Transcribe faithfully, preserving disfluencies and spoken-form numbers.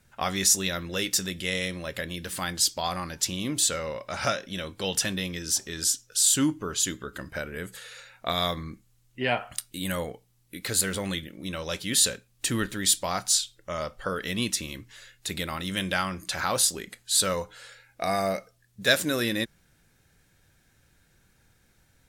Obviously, I'm late to the game. Like, I need to find a spot on a team. So, uh, you know, goaltending is is super, super competitive. Um, yeah. You know, because there's only, you know, like you said, two or three spots uh, per any team to get on, even down to house league. So, uh, definitely an